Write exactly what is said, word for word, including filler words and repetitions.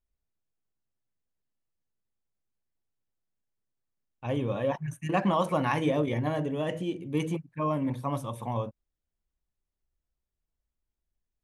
ايوه ايوه، احنا استهلاكنا اصلا عالي قوي. يعني انا دلوقتي بيتي مكون من خمس افراد.